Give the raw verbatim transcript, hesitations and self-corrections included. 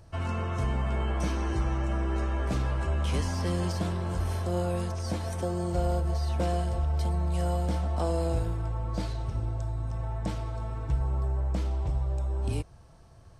Kisses on the foreheads if the love is wrapped in your arms.